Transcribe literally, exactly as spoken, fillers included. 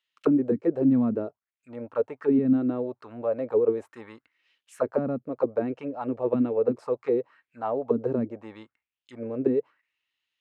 ತಂದಿದ್ದಕ್ಕೆ ಧನ್ಯವಾದ. ನಿಮ್ಮ ಪ್ರತಿಕ್ರಿಯೆನ ನಾವು ತುಂಬಾನೇ ಗೌರವಿಸ್ತೀವಿ. ಸಕಾರಾತ್ಮಕ ಬ್ಯಾಂಕಿಂಗ್ ಅನುಭವನ ಒದಗಿಸೋಕೆ ನಾವು ಬದ್ಧರಾಗಿದ್ದೀವಿ. ಇನ್ಮುಂದೆ